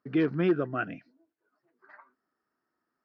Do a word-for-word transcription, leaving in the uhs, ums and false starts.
to give me the money.